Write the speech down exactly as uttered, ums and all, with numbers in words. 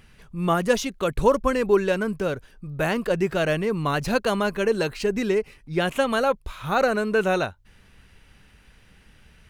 माझ्याशी कठोरपणे बोलल्यानंतर बँक अधिकाऱ्याने माझ्या कामाकडे लक्ष दिले याचा मला फार आनंद झाला.